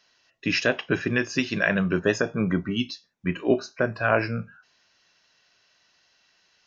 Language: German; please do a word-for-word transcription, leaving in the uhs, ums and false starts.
Die Stadt befindet sich in einem bewässerten Gebiet mit Obstplantagen